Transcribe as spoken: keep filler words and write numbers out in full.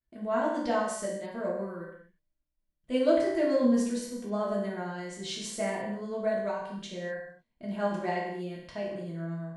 And while the dolls said never a word, they looked at their little mistress with love in their eyes as she sat in the little red rocking chair and held Raggedy Ann tightly in her arms.